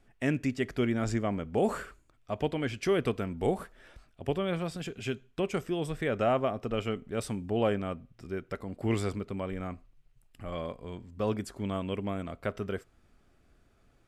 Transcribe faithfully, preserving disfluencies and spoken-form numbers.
entite, ktorý nazývame Boh, a potom je, že čo je to ten Boh, a potom je vlastne, že, že to, čo filozofia dáva, a teda, že ja som bol aj na takom kurze, sme to mali na, uh, v Belgicku, na, normálne na katedre